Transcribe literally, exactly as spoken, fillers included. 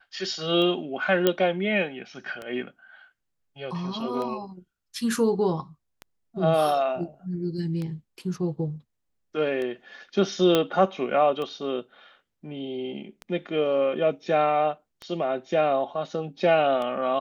其实武汉热干面也是可以的，你有听说过吗？哦，听说过武汉武呃，汉热干面，听说过。对，就是它主要就是你那个要加芝麻酱、花生酱，然